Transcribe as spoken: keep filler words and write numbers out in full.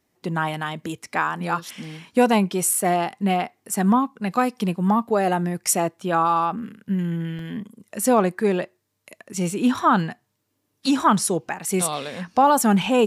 näin ja näin pitkään. Ja niin. jotenkin se, ne, se ma, ne kaikki niin kuin makuelämykset ja mm, se oli kyllä siis ihan, ihan super. Siis Palas on Hey